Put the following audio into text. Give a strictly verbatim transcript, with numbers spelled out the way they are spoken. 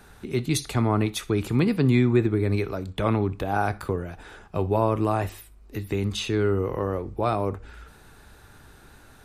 It used to come on each week, and we never knew whether we were going to get like Donald Duck or a, a wildlife adventure or a wild